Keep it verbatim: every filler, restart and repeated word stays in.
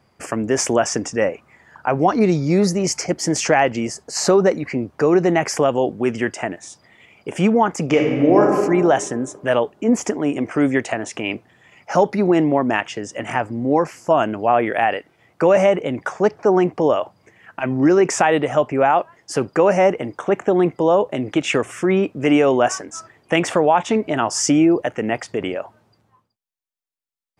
from this lesson today. I want you to use these tips and strategies so that you can go to the next level with your tennis. If you want to get more free lessons that'll instantly improve your tennis game, help you win more matches, and have more fun while you're at it, go ahead and click the link below. I'm really excited to help you out, so go ahead and click the link below and get your free video lessons. Thanks for watching, and I'll see you at the next video.